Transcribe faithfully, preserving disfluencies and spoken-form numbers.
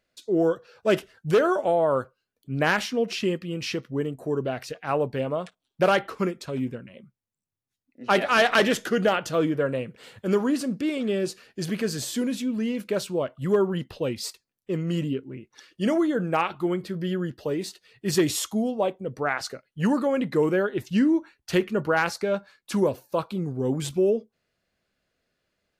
or like there are national championship winning quarterbacks at Alabama that I couldn't tell you their name. Yeah. I, I I just could not tell you their name. And the reason being is, is because as soon as you leave, guess what? You are replaced immediately. You know where you're not going to be replaced is a school like Nebraska. You are going to go there. If you take Nebraska to a fucking Rose Bowl,